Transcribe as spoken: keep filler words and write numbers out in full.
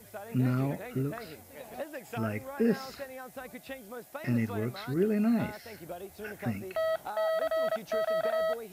now looks like this, and it works really nice, I think.